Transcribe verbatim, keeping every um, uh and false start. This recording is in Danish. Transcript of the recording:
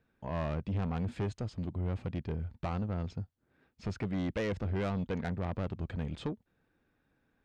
og de her mange fester, som du kan høre fra dit øh, barneværelse. Så skal vi bagefter høre om dengang du arbejdede på Kanal to.